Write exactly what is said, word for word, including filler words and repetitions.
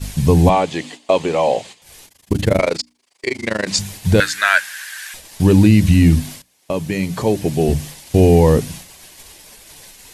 the logic of it all, because ignorance does not relieve you of being culpable for